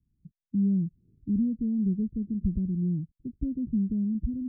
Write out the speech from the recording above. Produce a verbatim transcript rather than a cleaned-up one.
이어 우리에 대한 노골적인 도발이며 흑백을 경고하는 파렴치한